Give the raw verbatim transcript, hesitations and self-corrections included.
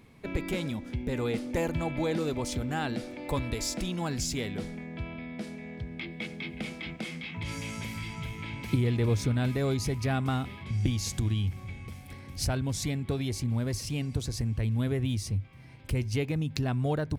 pequeño pero eterno vuelo devocional con destino al cielo. Y el devocional de hoy se llama Bisturí. Salmo ciento diecinueve, ciento sesenta y nueve dice: que llegue mi clamor a tu